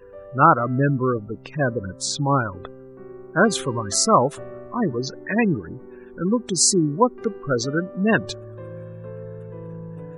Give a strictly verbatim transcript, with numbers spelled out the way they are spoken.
Not a member of the cabinet smiled. As for myself, I was angry and looked to see what the president meant.